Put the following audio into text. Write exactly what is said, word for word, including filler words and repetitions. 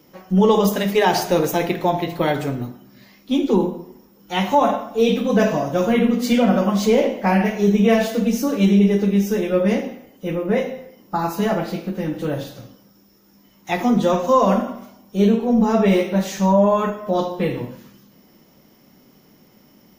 মূল অবস্থানে ফিরে আসতে হবে সার্কিট কমপ্লিট করার জন্য। কিন্তু এখন এইটুকু দেখো, যখন এইটুকু ছিল না তখন সে কারেন্টটা এদিকে আসতো কিছু, এদিকে যেত কিছু, এইভাবে এইভাবে পাস হয়ে আবার সেক্ষেত্রে চলে আসতো। এখন যখন এরকম ভাবে একটা শর্ট পথ পেল,